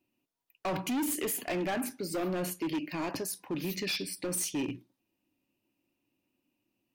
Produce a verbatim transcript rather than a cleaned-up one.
Auch dies ist ein ganz besonders delikates politisches Dossier.